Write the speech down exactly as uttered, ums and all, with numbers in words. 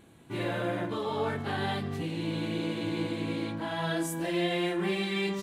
Dear Lord and King, as they reach